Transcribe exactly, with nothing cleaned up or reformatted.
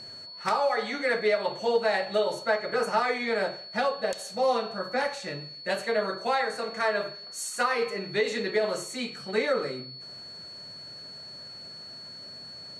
How are you going to be able to pull that little speck of dust? How are you going to help that small imperfection that's going to require some kind of sight and vision to be able to see clearly?